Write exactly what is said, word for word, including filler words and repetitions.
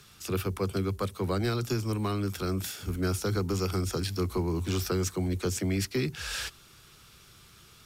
strefę płatnego parkowania, ale to jest normalny trend w miastach, aby zachęcać do korzystania z komunikacji miejskiej.